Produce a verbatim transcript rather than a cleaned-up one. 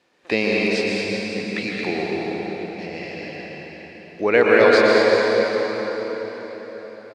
things and people and whatever else is